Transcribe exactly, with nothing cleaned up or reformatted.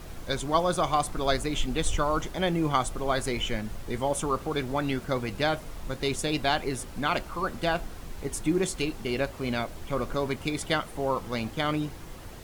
as well as a hospitalization discharge and a new hospitalization. They've also reported one new COVID death, but they say that is not a current death. It's due to state data cleanup. Total COVID case count for Blaine County,